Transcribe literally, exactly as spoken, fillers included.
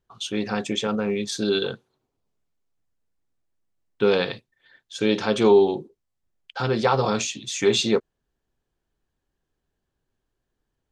所以它就相当于是对，所以他就他的丫头好像学学习也